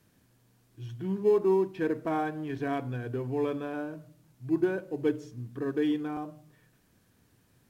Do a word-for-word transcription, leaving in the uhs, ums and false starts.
Z důvodu čerpání řádné dovolené bude obecní prodejna